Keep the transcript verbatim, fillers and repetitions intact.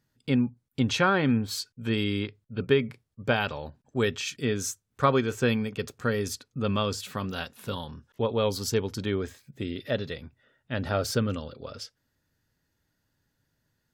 In in Chimes, the the big battle, which is probably the thing that gets praised the most from that film, what Welles was able to do with the editing and how seminal it was.